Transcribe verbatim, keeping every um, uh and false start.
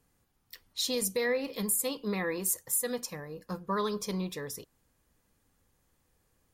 She is buried in Saint Mary's Cemetery of Burlington, New Jersey.